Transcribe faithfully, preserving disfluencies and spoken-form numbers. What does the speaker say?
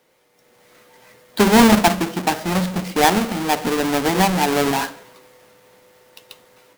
Tuvo una participación especial en la telenovela La Lola.